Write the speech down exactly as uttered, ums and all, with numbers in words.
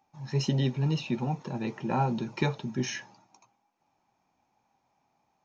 Récidive l'année suivante avec la de Kurt Busch.